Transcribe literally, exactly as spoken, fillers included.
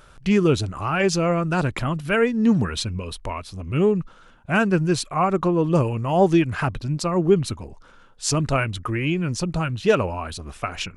Dealers in eyes are on that account very numerous in most parts of the moon, and in this article alone all the inhabitants are whimsical. Sometimes green and sometimes yellow eyes are the fashion.